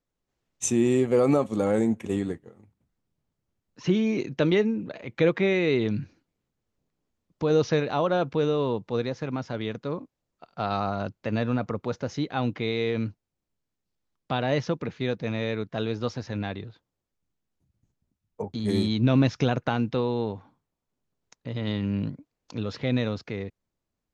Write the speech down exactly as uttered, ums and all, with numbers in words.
Sí, pero no, pues la verdad increíble, cabrón. Sí, también eh, creo que puedo ser, ahora puedo, podría ser más abierto a tener una propuesta así, aunque para eso prefiero tener tal vez dos escenarios Ok. y no mezclar tanto en los géneros